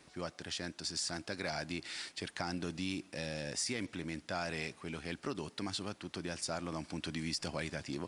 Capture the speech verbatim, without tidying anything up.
più a trecentosessanta gradi, cercando di eh, sia implementare quello che è il prodotto, ma soprattutto di alzarlo da un punto di vista qualitativo.